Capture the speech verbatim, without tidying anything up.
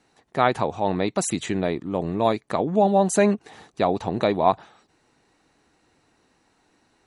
街頭巷尾不時傳嚟籠內狗汪汪聲，有統計話